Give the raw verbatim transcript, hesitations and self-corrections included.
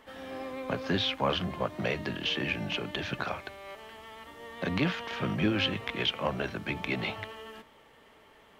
But this wasn't what made the decision so difficult. The gift for music is only the beginning.